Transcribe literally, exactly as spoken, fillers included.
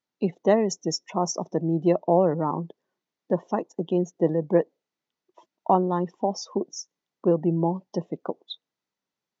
If there is distrust of the media all around, the fight against deliberate online falsehoods will be more difficult.